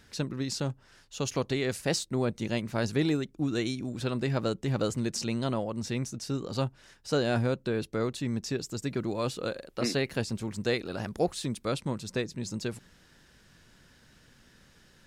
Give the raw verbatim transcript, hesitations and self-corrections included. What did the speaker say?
Eksempelvis så, så slår D F fast nu, at de rent faktisk vil ud af E U, selvom det har været, det har været sådan lidt slingrende over den seneste tid. Og så sad jeg og hørte uh, spørgetime med tirsdags, det gjorde du også, og der mm. sagde Kristian Thulesen Dahl, eller han brugte sine spørgsmål til statsministeren til at